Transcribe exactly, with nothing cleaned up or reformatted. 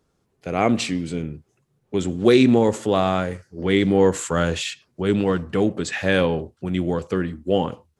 that I'm choosing was way more fly, way more fresh, way more dope as hell when you wore thirty-one.